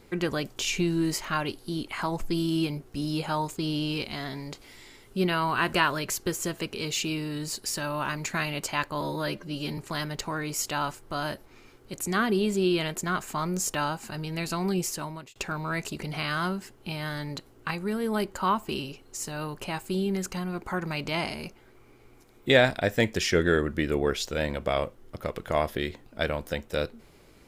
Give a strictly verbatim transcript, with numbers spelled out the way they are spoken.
to like choose how to eat healthy and be healthy. And, you know, I've got like specific issues, so I'm trying to tackle like the inflammatory stuff, but it's not easy and it's not fun stuff. I mean, there's only so much turmeric you can have, and I really like coffee, so caffeine is kind of a part of my day. Yeah, I think the sugar would be the worst thing about a cup of coffee. I don't think that